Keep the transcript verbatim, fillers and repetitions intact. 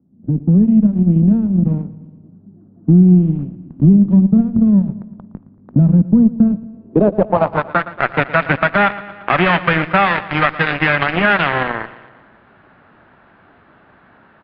de poder ir adivinando y, y encontrando las respuestas. Gracias por acercarse hasta acá. Habíamos pensado que iba a ser el día de mañana o